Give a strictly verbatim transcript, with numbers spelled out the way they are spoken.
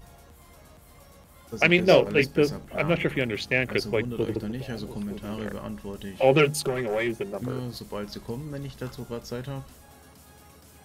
I mean, no, like the, I'm not sure if you understand, Chris. Also like, wundert euch da nicht, also Kommentare beantworte ich. All that's going away is the number. Sobald sie kommen, wenn ich dazu gerade Zeit habe.